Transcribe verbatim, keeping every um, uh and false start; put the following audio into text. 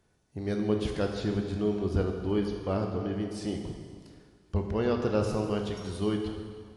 Emenda modificativa de número zero dois barra dois mil e vinte e cinco. Propõe a alteração do artigo dezoito